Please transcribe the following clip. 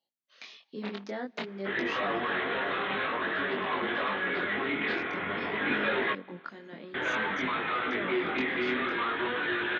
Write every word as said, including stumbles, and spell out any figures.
Ibi byatumye dushaka kureba uko igihe twitwara dufite amahirwe yo kwegukana iyi ntsinzi mu matora ya Perezida